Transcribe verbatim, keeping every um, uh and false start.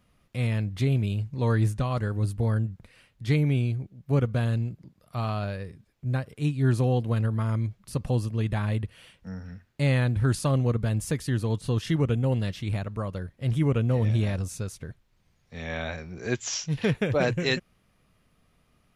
and Jamie, Laurie's daughter, was born, Jamie would have been uh, not eight years old when her mom supposedly died, mm-hmm. and her son would have been six years old, so she would have known that she had a brother, and he would have known yeah. he had a sister. Yeah, it's, but it,